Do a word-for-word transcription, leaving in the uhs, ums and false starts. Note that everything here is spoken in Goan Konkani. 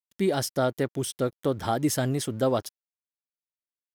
पी आसता तें पुस्तक तो धा दिसांनी सुद्दां वाच